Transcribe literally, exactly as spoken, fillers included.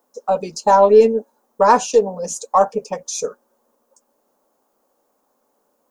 of Italian rationalist architecture.